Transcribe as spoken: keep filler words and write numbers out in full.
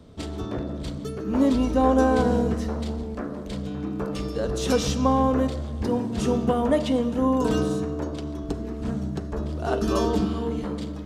نمیدانند در چشمان جنبانک امروز برگام‌های